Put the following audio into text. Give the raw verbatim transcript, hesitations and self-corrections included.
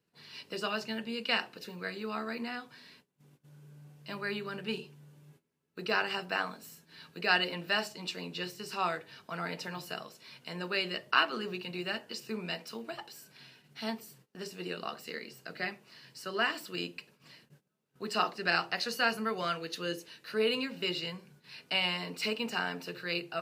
There's always going to be a gap between where you are right now and where you want to be. We got to have balance. We got to invest and train just as hard on our internal selves. And the way that I believe we can do that is through mental reps. Hence this video log series, okay? So last week, we talked about exercise number one, which was creating your vision and taking time to create a